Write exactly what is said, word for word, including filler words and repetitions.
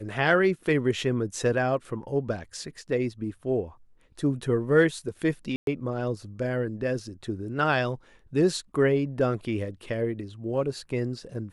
and Harry Feversham had set out from Obak six days before. To traverse the fifty-eight miles of barren desert to the Nile, this gray donkey had carried his water skins and